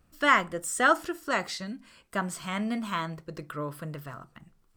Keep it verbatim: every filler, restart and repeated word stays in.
fact that self-reflection comes hand in hand with the growth and development.